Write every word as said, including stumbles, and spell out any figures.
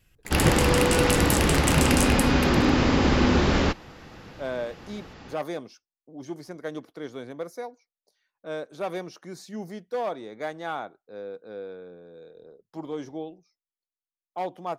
Uh, e já vemos, o Gil Vicente ganhou por três a dois em Barcelos. Uh, já vemos que se o Vitória ganhar uh, uh, por dois golos, automaticamente